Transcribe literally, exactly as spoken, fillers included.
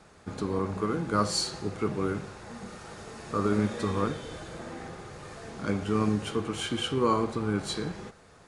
মৃত্যুবরণ করে, গাছ উপড়ে পড়ে তাদের মৃত্যু হয়। একজন ছোট শিশু আহত হয়েছে।